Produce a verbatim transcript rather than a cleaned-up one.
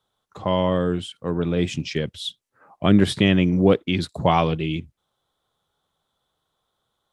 cars, or relationships, understanding what is quality